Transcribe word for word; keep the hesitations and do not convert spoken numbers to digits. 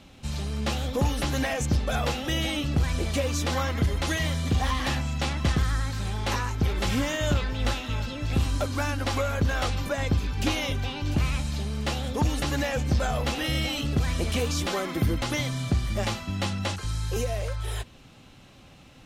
Who's been asking about me? In case you're wondering, I am him. Around the world, now I'm back again. Who's been asking about me? In case you're wondering, yeah.